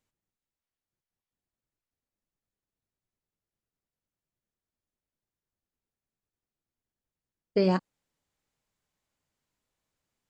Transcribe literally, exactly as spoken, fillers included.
对呀。